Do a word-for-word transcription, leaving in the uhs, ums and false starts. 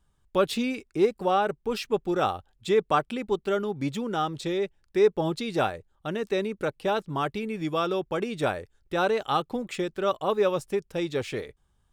પછી, એક વાર પુષ્પપુરા, જે પાટલીપુત્રનું બીજું નામ છે, તે પહોંચી જાય અને તેની પ્રખ્યાત માટીની દિવાલો પડી જાય ત્યારે આખું ક્ષેત્ર અવ્યવસ્થિત થઈ જશે.